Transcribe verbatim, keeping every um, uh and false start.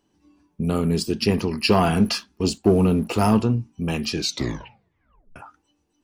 known as the Gentle Giant, was born in Plowden, Manchester.